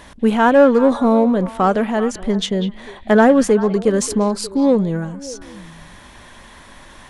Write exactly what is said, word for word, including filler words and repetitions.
We had our little home, and Father had his pension, and I was able to get a small school near us.